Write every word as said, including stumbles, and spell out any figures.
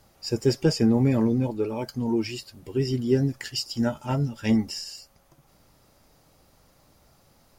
Cette espèce est nommée en l'honneur de l'arachnologiste brésilienne Cristina Ann Reins.